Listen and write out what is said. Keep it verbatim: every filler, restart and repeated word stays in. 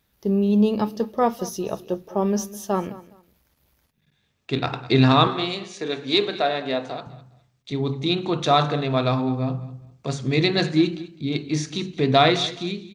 The meaning of the prophecy of the promised son. कि इल्हाम में सिर्फ ये बताया गया था कि वो तीन को चार करने वाला होगा, बस मेरे नजदीक ये इसकी पैदाइश की